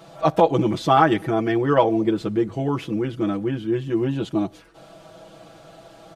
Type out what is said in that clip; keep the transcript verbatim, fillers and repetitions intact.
I thought when the Messiah come, man, we were all going to get us a big horse, and we was going to, we was, we was just going to